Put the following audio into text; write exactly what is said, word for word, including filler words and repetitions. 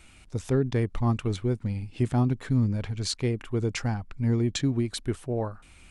The third day Pont was with me, he found a coon that had escaped with a trap nearly two weeks before.